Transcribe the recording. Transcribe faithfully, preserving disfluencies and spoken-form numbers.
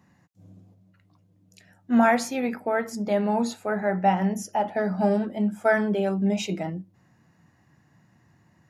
Marcy records demos for her bands at her home in Ferndale, Michigan.